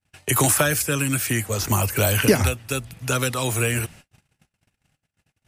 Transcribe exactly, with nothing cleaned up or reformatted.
Ik kon vijf tellen in een vierkwartsmaat krijgen. Ja. En dat, dat, daar werd overheen.